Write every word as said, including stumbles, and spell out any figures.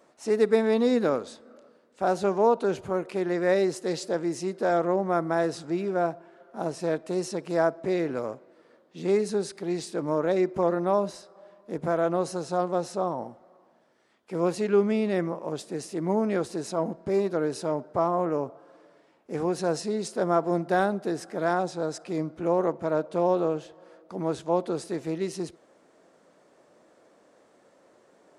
Siete benvenidos. Faço votos porque levéis desta visita a Roma mais viva a certeza que apelo. Jesus Cristo morreu por nós e para nossa salvação. Que vos iluminem os testemunhos de São Pedro e São Paulo e vos assistam abundantes graças que imploro para todos como os votos de felices